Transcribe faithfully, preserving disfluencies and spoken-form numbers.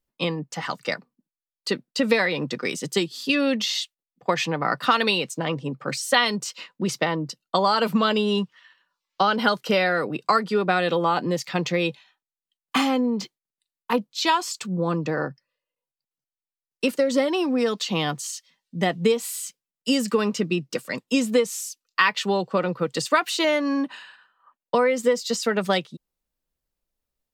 into healthcare to, to varying degrees. It's a huge portion of our economy. It's nineteen percent. We spend a lot of money on healthcare. We argue about it a lot in this country. And I just wonder if there's any real chance that this is going to be different. Is this actual quote unquote disruption? Or is this just sort of like